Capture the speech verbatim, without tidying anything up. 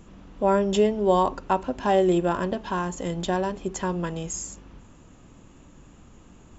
Waringin Walk Upper Paya Lebar Underpass and Jalan Hitam Manis